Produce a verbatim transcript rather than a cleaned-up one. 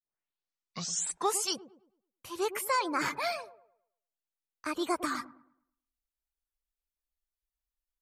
少し照れくさいな。ありがとう。